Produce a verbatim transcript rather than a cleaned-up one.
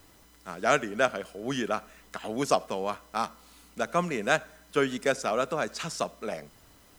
啊，有一年咧係好熱啊，九十度啊！啊，嗱，今年咧最熱嘅時候咧都係七十零